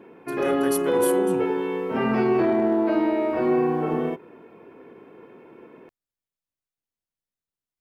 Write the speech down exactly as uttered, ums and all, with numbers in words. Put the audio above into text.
Você tá, tá esperançoso?